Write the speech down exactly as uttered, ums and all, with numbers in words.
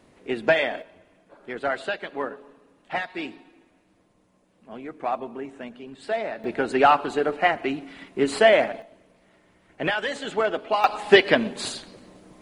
is bad. Here's our second word, happy. Well, you're probably thinking sad, because the opposite of happy is sad. And now this is where the plot thickens.